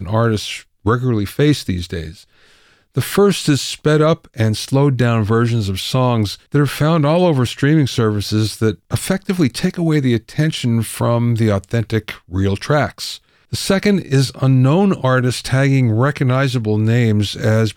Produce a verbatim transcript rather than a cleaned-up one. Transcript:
artists regularly face these days. The first is sped up and slowed down versions of songs that are found all over streaming services that effectively take away the attention from the authentic, real tracks. The second is unknown artists tagging recognizable names as